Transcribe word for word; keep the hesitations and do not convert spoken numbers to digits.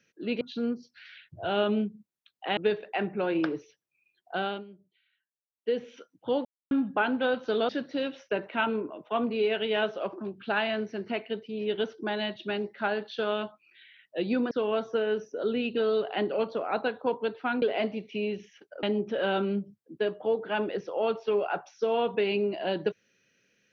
ligations um, and with employees. Um, this program bundles the initiatives that come from the areas of compliance, integrity, risk management, culture, uh, human resources, legal, and also other corporate functional entities. And um, the program is also absorbing uh, the